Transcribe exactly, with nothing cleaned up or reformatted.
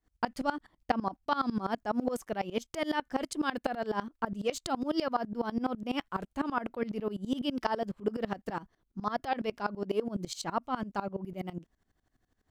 ಅಥ್ವಾ ತಮ್ ಅಪ್ಪ ಅಮ್ಮ ತಮ್ಗೋಸ್ಕರ ಎಷ್ಟೆಲ್ಲ ಖರ್ಚ್ ಮಾಡ್ತಾರಲ್ಲ ಅದ್ ಎಷ್ಟ್ ಅಮೂಲ್ಯವಾದ್ದು ಅನ್ನೋದ್ನೇ ಅರ್ಥ ಮಾಡ್ಕೊಳ್ದಿರೋ ಈಗಿನ್ ಕಾಲದ್ ಹುಡುಗ್ರ ಹತ್ರ ಮಾತಾಡ್ಬೇಕಾಗೋದೇ ಒಂದ್ ಶಾಪ ಅಂತಾಗೋಗಿದೆ ನಂಗೆ.